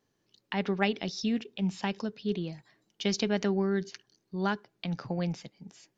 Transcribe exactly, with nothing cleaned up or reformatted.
I'd write a huge encyclopedia just about the words luck and coincidence.